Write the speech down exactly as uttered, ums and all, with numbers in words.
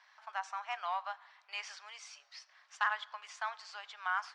A Fundação Renova nesses municípios. Sala de comissão, dezoito de março